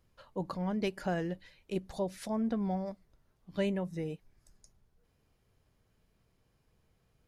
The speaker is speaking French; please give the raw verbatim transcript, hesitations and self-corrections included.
aux grandes écoles est profondément rénové.